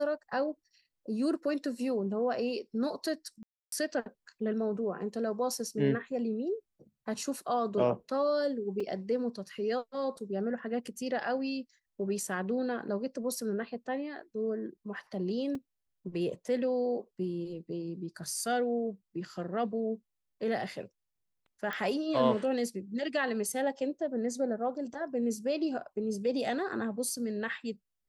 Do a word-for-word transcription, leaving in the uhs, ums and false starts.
نظرك او your point of view اللي هو ايه نقطة بصتك للموضوع. انت لو باصص من مم. الناحية اليمين هتشوف اه دول اه ابطال وبيقدموا تضحيات وبيعملوا حاجات كتيرة قوي وبيساعدونا. لو جيت تبص من الناحية التانية دول محتلين بيقتلوا بي بي بيكسروا بيخربوا إلى آخره. فحقيقي اه الموضوع نسبي. بنرجع لمثالك انت بالنسبة للراجل ده. بالنسبة لي بالنسبة لي انا انا هبص من ناحية